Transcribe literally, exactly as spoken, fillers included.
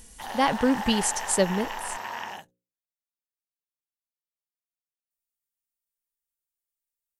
That brute beast submits.